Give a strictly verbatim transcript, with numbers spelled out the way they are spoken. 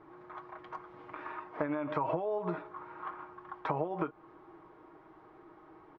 And then to hold, to hold the